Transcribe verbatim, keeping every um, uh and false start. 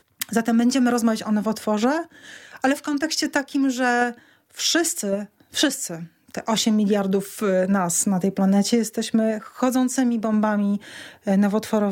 Zatem będziemy rozmawiać o nowotworze, ale w kontekście takim, że wszyscy, wszyscy, te osiem miliardów nas na tej planecie, jesteśmy chodzącymi bombami nowotworowymi.